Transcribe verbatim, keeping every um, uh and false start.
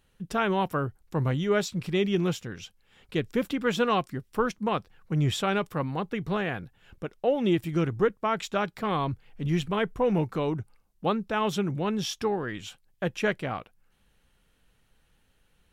time offer for my U S and Canadian listeners. Get fifty percent off your first month when you sign up for a monthly plan, but only if you go to BritBox dot com and use my promo code one thousand one stories at checkout.